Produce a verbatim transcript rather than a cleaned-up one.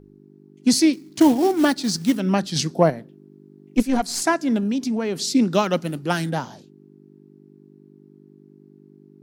You see, to whom much is given, much is required. If you have sat in a meeting where you've seen God open a blind eye,